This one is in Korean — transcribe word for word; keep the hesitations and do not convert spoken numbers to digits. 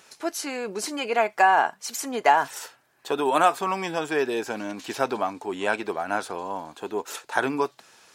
스포츠 무슨 얘기를 할까 싶습니다. 저도 워낙 손흥민 선수에 대해서는 기사도 많고 이야기도 많아서 저도 다른 것